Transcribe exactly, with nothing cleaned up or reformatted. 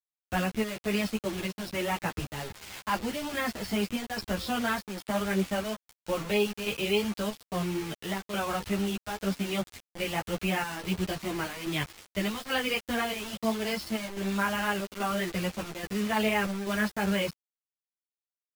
Palacio de Ferias y Congresos de la capital. Acuden unas seiscientas personas y está organizado por veinte eventos con la colaboración y patrocinio de la propia Diputación malagueña. Tenemos a la directora de iCongress en Málaga al otro lado del teléfono, Beatriz Galea. Muy buenas tardes.